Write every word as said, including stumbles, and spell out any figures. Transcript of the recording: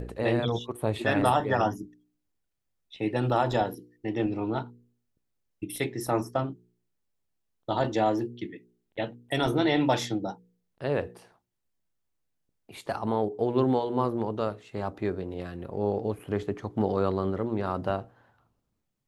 Eğer Bence olursa şeyden şayet daha yani. cazip. Şeyden daha cazip. Ne denir ona? Yüksek lisanstan daha cazip gibi. Ya en azından en başında. Evet. İşte ama olur mu olmaz mı o da şey yapıyor beni yani. O o süreçte çok mu oyalanırım ya da